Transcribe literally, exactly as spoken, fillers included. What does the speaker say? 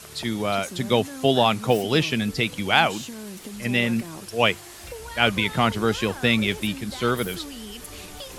to uh, to go full-on coalition and take you out. And then, boy, that would be a controversial thing if the Conservatives